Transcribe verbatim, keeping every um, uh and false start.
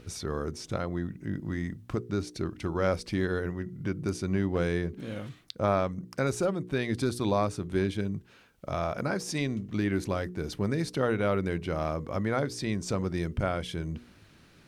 or it's time we we put this to, to rest here and we did this a new way. Yeah. Um, and a seventh thing is just a loss of vision. Uh, and I've seen leaders like this. When they started out in their job, I mean, I've seen some of the impassioned